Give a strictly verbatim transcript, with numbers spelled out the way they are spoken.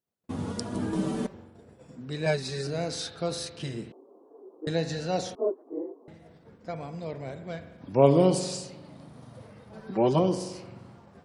Bilaciza Skoski. Bilaciza Skoski. Tamam, normal. Balas. Balas.